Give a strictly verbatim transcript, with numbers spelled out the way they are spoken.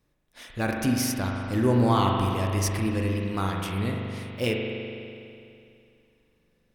L'artista è l'uomo abile a descrivere l'immagine e